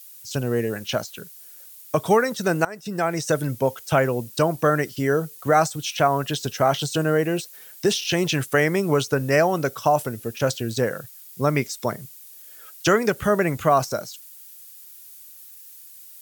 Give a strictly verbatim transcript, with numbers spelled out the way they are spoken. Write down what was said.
incinerator in Chester. According to the nineteen ninety-seven book titled Don't Burn It Here, Grassroots Challenges to Trash Incinerators, this change in framing was the nail in the coffin for Chester's heir. Let me explain. During the permitting process,